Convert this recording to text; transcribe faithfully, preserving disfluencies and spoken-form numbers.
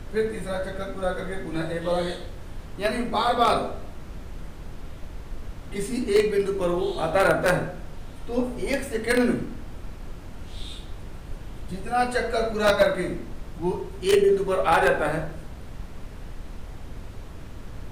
फिर तीसरा चक्कर पूरा करके पुनः ए पर आ गए, यानी बार बार किसी एक बिंदु पर वो आता रहता है। तो एक सेकंड में जितना चक्कर पूरा करके वो ए बिंदु पर आ जाता है,